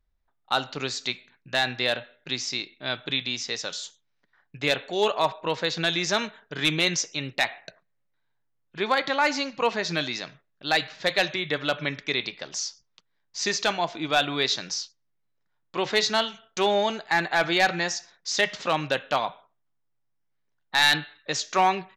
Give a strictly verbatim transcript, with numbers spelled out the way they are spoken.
altruistic than their predecessors. Their core of professionalism remains intact. Revitalizing professionalism, like faculty development criticals, system of evaluations, professional tone and awareness set from the top, and a strong